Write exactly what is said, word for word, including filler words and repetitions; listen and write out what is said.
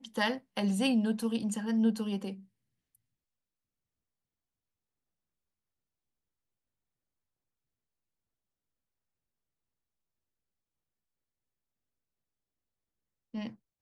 capitale, elles aient une notori- une certaine notoriété. Mm.